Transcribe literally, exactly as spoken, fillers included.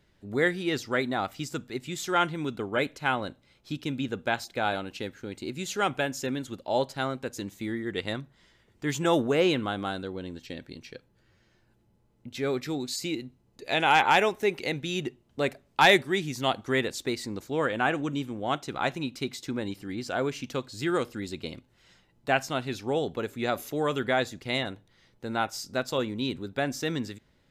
where he is right now, if he's the if you surround him with the right talent, he can be the best guy on a championship winning team. If you surround Ben Simmons with all talent that's inferior to him, there's no way in my mind they're winning the championship. Joe, Joe, see, and I, I don't think Embiid, like, I agree he's not great at spacing the floor, and I wouldn't even want him. I think he takes too many threes. I wish he took zero threes a game. That's not his role, but if you have four other guys who can, then that's that's all you need. With Ben Simmons, if